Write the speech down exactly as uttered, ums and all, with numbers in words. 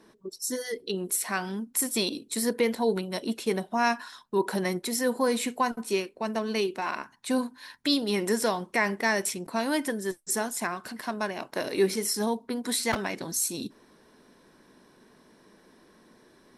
是隐藏自己就是变透明的一天的话，我可能就是会去逛街逛到累吧，就避免这种尴尬的情况，因为真的只是要想要看看罢了的，有些时候并不是要买东西。